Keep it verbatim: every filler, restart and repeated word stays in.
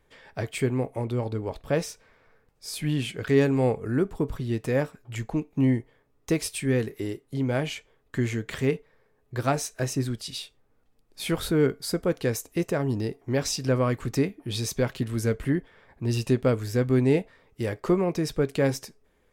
actuellement en dehors de WordPress? Suis-je réellement le propriétaire du contenu textuel et images que je crée grâce à ces outils? Sur ce, ce podcast est terminé. Merci de l'avoir écouté. J'espère qu'il vous a plu. N'hésitez pas à vous abonner et à commenter ce podcast